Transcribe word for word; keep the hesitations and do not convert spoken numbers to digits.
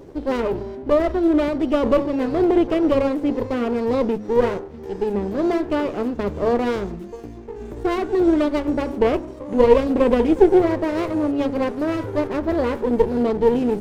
Sekali, bahwa penggunaan tiga box memang memberikan garansi pertahanan lebih kuat ketimbang memakai empat orang. Saat menggunakan empat box, dua yang berada di sisi lapangan umumnya kerap melakukan overlap untuk membantu lini